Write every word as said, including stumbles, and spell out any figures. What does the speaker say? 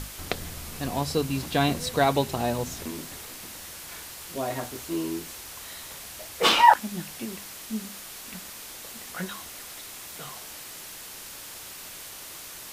And also these giant Scrabble tiles. Why I have to sneeze. No, dude. Or no.